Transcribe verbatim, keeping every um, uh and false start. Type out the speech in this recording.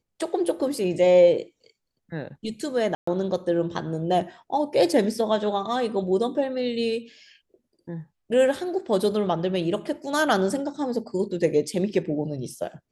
조금 조금씩 이제 네. 유튜브에 나오는 것들은 봤는데 어, 꽤 재밌어가지고 아 이거 모던 패밀리를 네. 한국 버전으로 만들면 이렇겠구나라는 생각하면서 그것도 되게 재밌게 보고는 있어요.